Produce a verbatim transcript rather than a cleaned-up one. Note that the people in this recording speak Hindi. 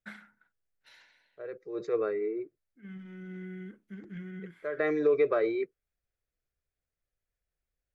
अरे पूछो भाई। हम्म, हम्म, हम्म। इतना टाइम लोगे भाई?